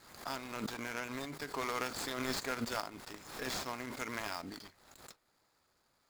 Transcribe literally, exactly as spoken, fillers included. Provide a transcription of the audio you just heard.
Hanno generalmente colorazioni sgargianti e sono impermeabili.